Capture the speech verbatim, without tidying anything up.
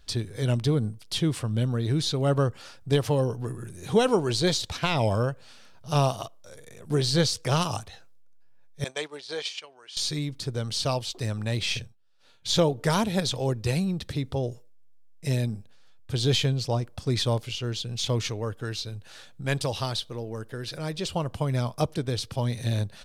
to, and I'm doing two from memory, whosoever, therefore, whoever resists power, uh, resists God, and they resist shall receive to themselves damnation. So God has ordained people in positions like police officers and social workers and mental hospital workers. And I just want to point out up to this point, and